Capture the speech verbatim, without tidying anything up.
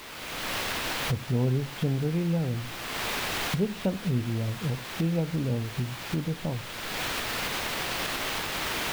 The floor is generally level, with some areas of irregularity to the south.